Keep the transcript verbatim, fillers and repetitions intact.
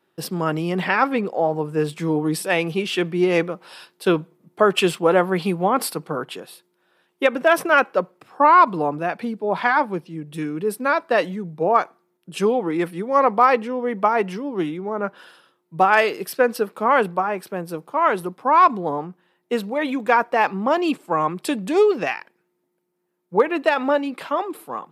this money and having all of this jewelry, saying he should be able to purchase whatever he wants to purchase. Yeah, but that's not the problem that people have with you, dude. It's not that you bought jewelry. If you want to buy jewelry, buy jewelry. You want to buy expensive cars, buy expensive cars. The problem is where you got that money from to do that. Where did that money come from?